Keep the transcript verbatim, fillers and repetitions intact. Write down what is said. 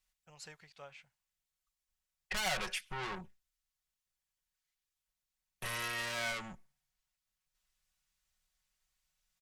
Eu não sei o que, que tu acha. Cara, tipo. É...